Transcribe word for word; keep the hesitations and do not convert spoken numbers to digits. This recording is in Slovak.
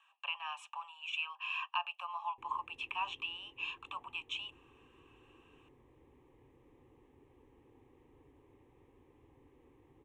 pre nás ponížil, aby to mohol pochopiť každý, kto bude čítať.